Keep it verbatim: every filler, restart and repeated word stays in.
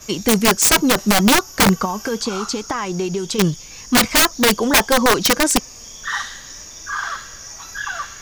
Từ việc sáp nhập nhà nước cần có cơ chế chế tài để điều chỉnh. Mặt khác, đây cũng là cơ hội cho các dịch